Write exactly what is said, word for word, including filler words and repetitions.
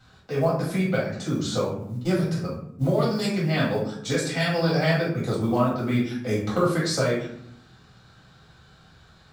They want the feedback too, so give it to them. More than they can handle, just handle it, hand it, because we want it to be a perfect site